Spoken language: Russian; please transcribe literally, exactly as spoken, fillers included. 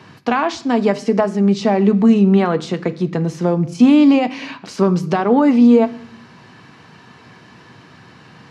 страшно. Я всегда замечаю любые мелочи какие-то на своем теле, в своем здоровье.